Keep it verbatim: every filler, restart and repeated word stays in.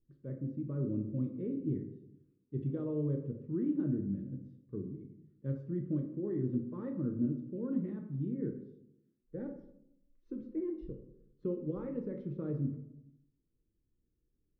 expectancy by one point eight years. If you got all the way up to three hundred minutes per week, that's three point four years, and five hundred minutes, four and a half years. That's substantial. So why does exercise improve?